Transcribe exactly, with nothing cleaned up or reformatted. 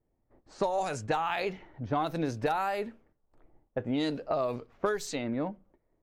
Saul has died. Jonathan has died at the end of First Samuel.